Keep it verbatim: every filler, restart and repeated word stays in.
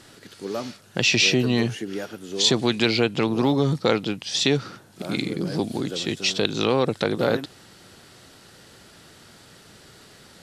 ощущение, все будут держать друг друга, каждый всех, и вы будете читать Зоар и так далее.